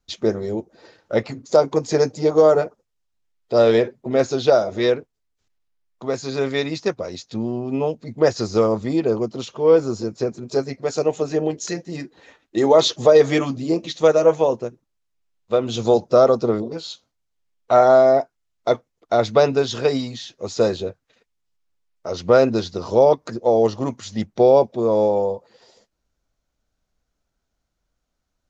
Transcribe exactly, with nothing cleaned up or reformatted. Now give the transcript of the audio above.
espero eu, aquilo que está a acontecer a ti agora. Está a ver? Começas já a ver, começas a ver isto, epá, isto não, e começas a ouvir outras coisas, etc, etc, e começa a não fazer muito sentido. Eu acho que vai haver o dia em que isto vai dar a volta. Vamos voltar outra vez à, à- às bandas raiz, ou seja, às bandas de rock, ou aos grupos de hip hop, ou